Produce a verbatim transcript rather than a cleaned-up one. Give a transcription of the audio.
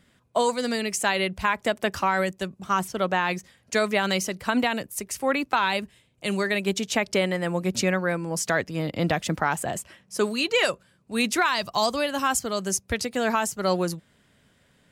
over the moon excited, packed up the car with the hospital bags, drove down. They said, come down at six forty-five and we're going to get you checked in and then we'll get you in a room and we'll start the induction process. So we do. We drive all the way to the hospital. This particular hospital was